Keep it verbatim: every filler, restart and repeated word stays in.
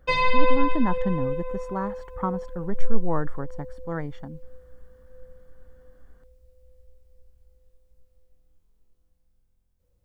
He had learned enough to know that this last promised a rich reward for its exploration.